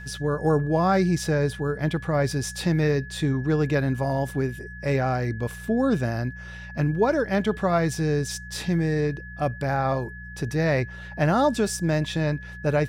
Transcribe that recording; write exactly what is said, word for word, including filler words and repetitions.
Or, or why, he says, were enterprises timid to really get involved with A I before then? And what are enterprises timid about today? And I'll just mention that I